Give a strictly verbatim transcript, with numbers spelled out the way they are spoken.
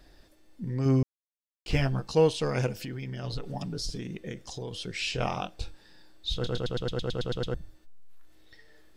move camera closer. I had a few emails that wanted to see a closer shot. So